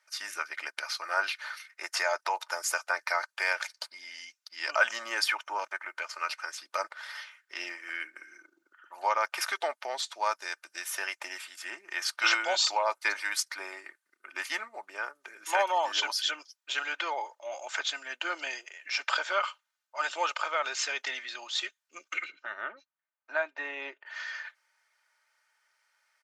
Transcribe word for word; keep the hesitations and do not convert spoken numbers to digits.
avec les personnages et tu adoptes un certain caractère qui, qui est aligné surtout avec le personnage principal. Et euh, voilà, qu'est-ce que t'en penses toi des, des séries télévisées? Est-ce que je pense... toi t'es juste les, les films ou bien des séries? Non, non, j'aime, j'aime, j'aime les deux. En, en fait, j'aime les deux, mais je préfère, honnêtement, je préfère les séries télévisées aussi. Mm-hmm. L'un des